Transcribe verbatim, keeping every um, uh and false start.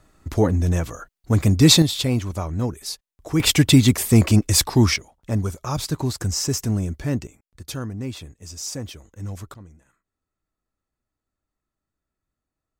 important than ever. When conditions change without notice, quick strategic thinking is crucial. And with obstacles consistently impending, determination is essential in overcoming them.